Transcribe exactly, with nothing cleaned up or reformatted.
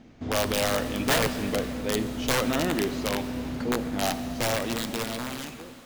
well, they are embarrassing, but they show it in our interviews. So cool. Uh, so are you doing it?